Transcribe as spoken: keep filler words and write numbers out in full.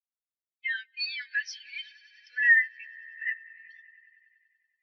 Il y a un pays en particulier, du coup, plutôt la le Pérou, la Colombie?